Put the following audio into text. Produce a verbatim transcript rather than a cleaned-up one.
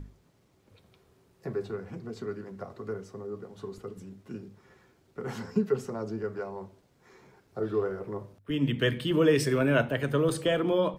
E invece, invece lo è diventato, adesso noi dobbiamo solo star zitti per i personaggi che abbiamo al governo. Quindi per chi volesse rimanere attaccato allo schermo,